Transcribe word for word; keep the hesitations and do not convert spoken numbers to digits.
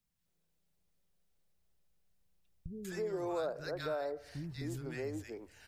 Zero what? That guy is amazing.